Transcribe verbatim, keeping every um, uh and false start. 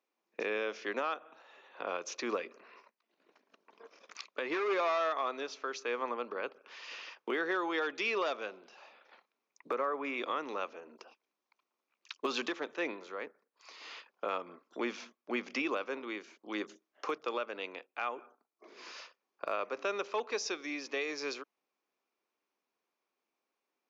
If you're not, uh, it's too late. But here we are on this first day of unleavened bread. We're here, we are de-leavened. But are we unleavened? Those are different things, right? Um, we've we've de-leavened, we've we've put the leavening out. Uh, but then the focus of these days is